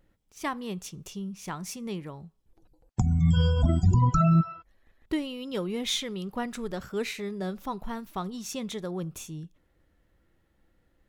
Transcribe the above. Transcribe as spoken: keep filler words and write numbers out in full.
下面请听详细内容。对于纽约市民关注的何时能放宽防疫限制的问题，